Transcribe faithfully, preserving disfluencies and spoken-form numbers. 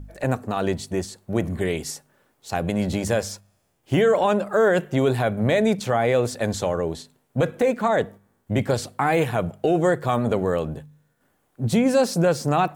and acknowledge this with grace. Sabi ni Jesus, "Here on earth you will have many trials and sorrows, but take heart, because I have overcome the world." Jesus does not